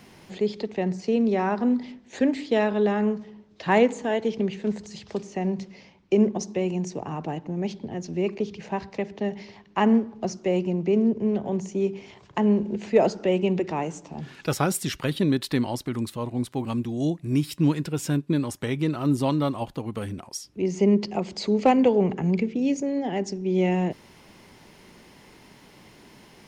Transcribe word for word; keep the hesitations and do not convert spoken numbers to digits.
verpflichtet, während zehn Jahren, fünf Jahre lang teilzeitig, nämlich fünfzig Prozent, in Ostbelgien zu arbeiten. Wir möchten also wirklich die Fachkräfte an Ostbelgien binden und sie an, für Ostbelgien begeistern. Das heißt, Sie sprechen mit dem Ausbildungsförderungsprogramm Duo nicht nur Interessenten in Ostbelgien an, sondern auch darüber hinaus. Wir sind auf Zuwanderung angewiesen. Also wir